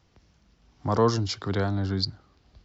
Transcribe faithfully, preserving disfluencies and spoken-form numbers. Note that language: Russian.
мороженщик в реальной жизни